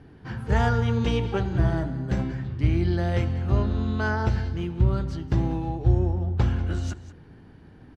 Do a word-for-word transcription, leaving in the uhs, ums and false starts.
Telling me banana, daylight come out, me want to go.